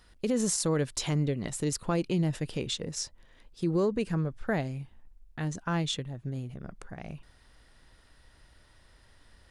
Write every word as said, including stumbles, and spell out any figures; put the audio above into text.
It is a sort of tenderness that is quite inefficacious. He will become a prey, as I should have made him a prey.